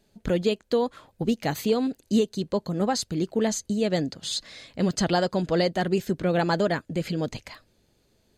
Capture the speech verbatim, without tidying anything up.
proyecto, ubicación y equipo con nuevas películas y eventos. Hemos charlado con Paulette Arbizu, programadora de Filmoteca.